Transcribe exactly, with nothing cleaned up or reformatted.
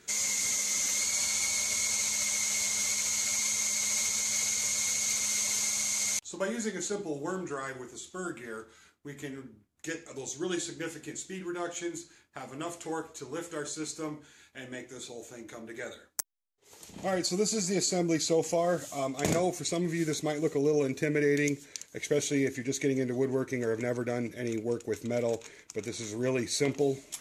So by using a simple worm drive with a spur gear, we can get those really significant speed reductions, have enough torque to lift our system, and make this whole thing come together. Alright, so this is the assembly so far. Um, I know for some of you this might look a little intimidating, especially if you're just getting into woodworking or have never done any work with metal, but this is really simple.